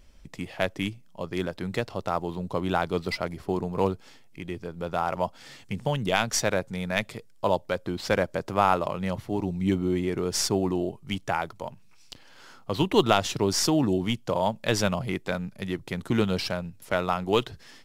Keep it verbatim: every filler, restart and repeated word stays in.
heti az életünket, ha távozunk a Világgazdasági Fórumról, idézetbe zárva. Mint mondják, szeretnének alapvető szerepet vállalni a fórum jövőjéről szóló vitákban. Az utódlásról szóló vita ezen a héten egyébként különösen fellángolt,